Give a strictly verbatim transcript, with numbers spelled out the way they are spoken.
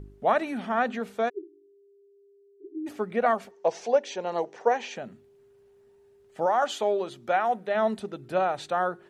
Why do you hide your face? Forget our affliction and oppression. For our soul is bowed down to the dust. Our